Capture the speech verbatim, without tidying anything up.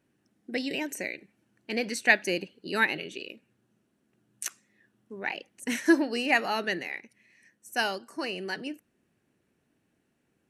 But you answered, and it disrupted your energy. Right. We have all been there. So, Queen, let me